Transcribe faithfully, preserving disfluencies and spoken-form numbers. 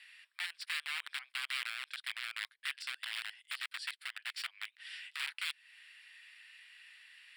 Man skal nu en gang bare være over, det skal man jo nok altid i, i lige præcis Premier League sammenhæng. Jeg kan